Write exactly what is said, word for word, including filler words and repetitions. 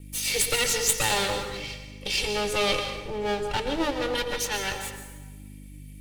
Si estás asustado, déjenos de... A mí no me ha pasado.